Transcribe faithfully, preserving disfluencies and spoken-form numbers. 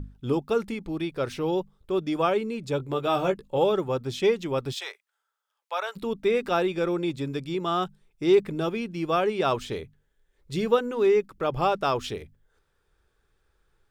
લોકલથી પૂરી કરશો તો દિવાળીની ઝગમગાહટ ઓર વધશે જ વધશે, પરંતુ તે કારીગરોની જિંદગીમાં એક નવી દિવાળી આવશે, જીવનનું એક પ્રભાત આવશે.